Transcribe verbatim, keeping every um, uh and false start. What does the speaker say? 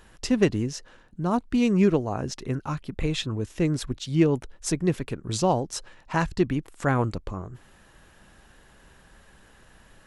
activities not being utilized in occupation with things which yield significant results have to be frowned upon.